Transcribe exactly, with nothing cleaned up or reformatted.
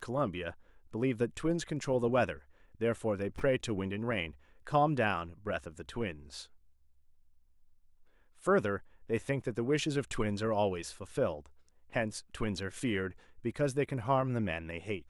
Colombia, believe that twins control the weather, therefore they pray to wind and rain, "Calm down, breath of the twins." Further, they think that the wishes of twins are always fulfilled. Hence, twins are feared because they can harm the man they hate.